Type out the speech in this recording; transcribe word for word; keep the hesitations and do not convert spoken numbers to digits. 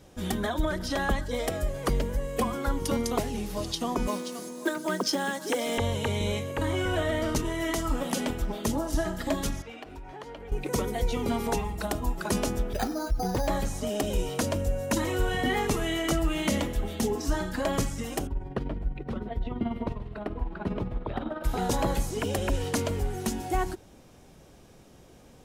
Na mwachaje, ona mtoto alivyochombo. Na mwachaje, wewe punguza kasi. Kipanda juu unavoruka ruka. Kasi, wewe punguza kasi. Kipanda juu unavoruka ruka. Kasi.